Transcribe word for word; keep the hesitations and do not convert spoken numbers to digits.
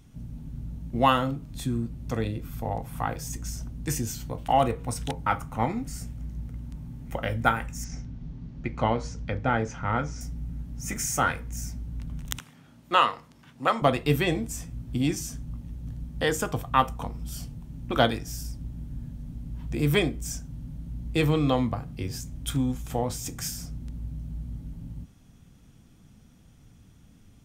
one, two, three, four, five, six. This is for all the possible outcomes for a dice, because a dice has six sides. Now, remember the event is a set of outcomes. Look at this. The event even number is two, four, six.